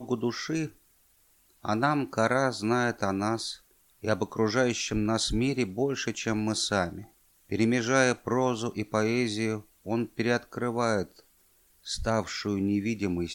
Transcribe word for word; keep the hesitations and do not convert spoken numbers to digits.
души, а нам кора знает о нас и об окружающем нас мире больше, чем мы сами. Перемежая прозу и поэзию, он переоткрывает ставшую невидимой